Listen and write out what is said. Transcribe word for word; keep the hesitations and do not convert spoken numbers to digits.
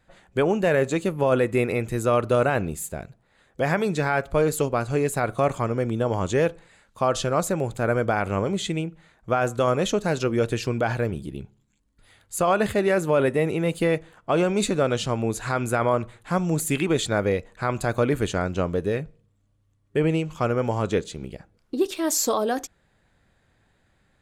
به اون درجه که والدین انتظار دارن نیستن. به همین جهت پای صحبت‌های سرکار خانم مینا مهاجر، کارشناس محترم برنامه میشینیم و از دانش و تجربیاتشون بهره میگیریم. سوال خیلی از والدین اینه که آیا میشه دانش آموز همزمان هم موسیقی بشنوه هم تکالیفشو انجام بده؟ ببینیم خانم مهاجر چی میگن. یکی از سوالات